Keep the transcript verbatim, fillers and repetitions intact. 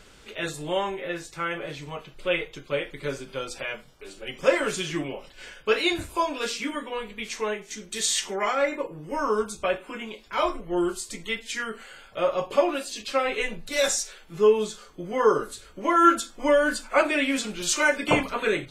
as long as time as you want to play it to play it, because it does have as many players as you want. But in Funglish, you are going to be trying to describe words by putting out words to get your uh, opponents to try and guess those words. Words, words, I'm going to use them to describe the game. I'm going to